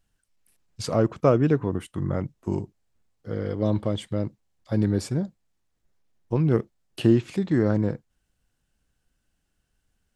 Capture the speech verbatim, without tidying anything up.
Mesela Aykut abiyle konuştum ben bu e, One Punch Man animesini. Onun diyor keyifli diyor hani